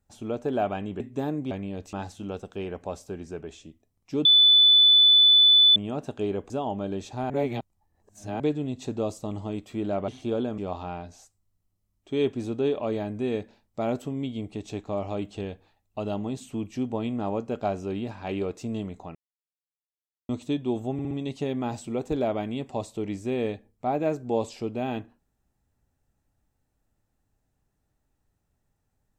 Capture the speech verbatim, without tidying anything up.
محصولات لبنی بدن بیانیاتی محصولات غیر پاستوریزه بشید. جدا بیانیات غیر پاستوریزه عاملش هر بدونید چه داستانهایی توی لبنی خیال یا هست. توی اپیزودهای آینده براتون میگیم که چه کارهایی که آدمای سودجو با این مواد غذایی حیاتی نمی‌کنن. نکته دوم اینه که محصولات لبنی پاستوریزه بعد از باز شدن